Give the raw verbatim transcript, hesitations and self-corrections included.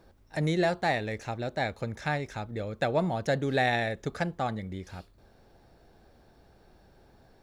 อันนี้แล้วแต่เลยครับแล้วแต่คนไข้ครับเดี๋ยวแต่ว่าหมอจะดูแลทุกขั้นตอนอย่างดีครับ